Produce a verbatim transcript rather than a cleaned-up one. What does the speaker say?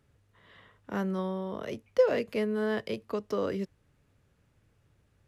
あの言ってはいけないことを言って